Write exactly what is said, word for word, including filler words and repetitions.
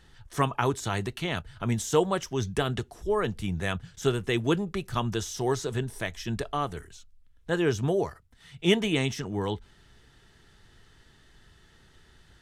from outside the camp. I mean, so much was done to quarantine them so that they wouldn't become the source of infection to others. Now, there's more. In the ancient world,